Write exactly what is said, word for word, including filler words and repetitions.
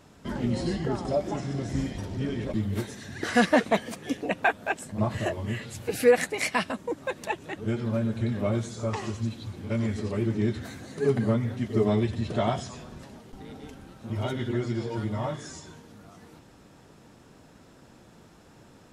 In Süden des Platzes immer sie hier liegen jetzt. Macht aber nicht. Das befürchte ich auch. Wer den Rainer kennt, weiß, dass das nicht lange so weitergeht. Irgendwann gibt er mal richtig Gas. Die halbe Größe des Originals.